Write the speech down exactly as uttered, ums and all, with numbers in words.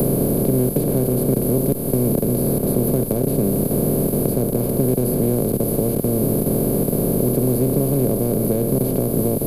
die Möglichkeit, das mit Wirklichkeiten zu vergleichen. Deshalb dachten wir, dass wir also davor schon gute Musik machen, die aber im Weltmaßstab überhaupt